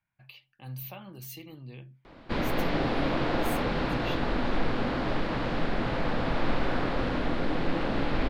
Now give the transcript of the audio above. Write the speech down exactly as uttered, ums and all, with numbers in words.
and found the cylinder still in the same position.